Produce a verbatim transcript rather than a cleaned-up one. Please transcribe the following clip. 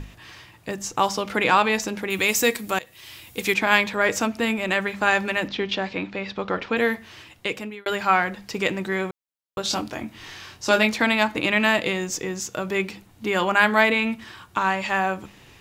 It's also pretty obvious and pretty basic, but if you're trying to write something and every five minutes you're checking Facebook or Twitter, it can be really hard to get in the groove with something. So I think turning off the internet is, is a big deal. When I'm writing, I have